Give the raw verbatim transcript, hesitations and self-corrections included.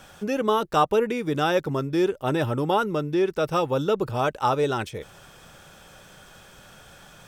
મંદિરમાં કાપરડી વિનાયક મંદિર અને હનુમાન મંદિર તથા વલ્લભઘાટ આવેલાં છે.